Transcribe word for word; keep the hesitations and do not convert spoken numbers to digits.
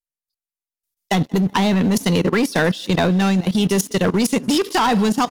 that I haven't missed any of the research, you know, knowing that he just did a recent deep dive was helpful.